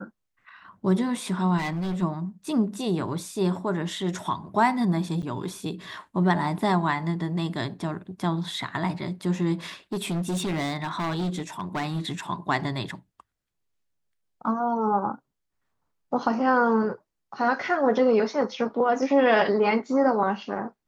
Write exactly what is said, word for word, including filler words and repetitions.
我就喜欢玩那种竞技游戏或者是闯关的那些游戏。我本来在玩的的那个叫叫啥来着，就是一群机器人，然后一直闯关，一直闯关的那种。哦，我好像好像看过这个游戏的直播，就是联机的模式。